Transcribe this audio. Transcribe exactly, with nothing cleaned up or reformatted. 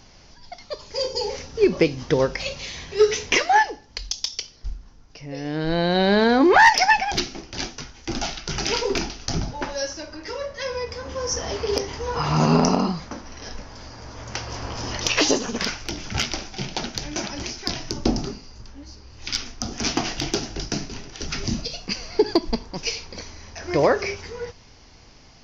You big dork. Come on. Come on, come on, come on. Oh, that's not good. Come on, Alright, come closer. Come on. Oh. I'm, I'm just trying to help you. Just... Dork?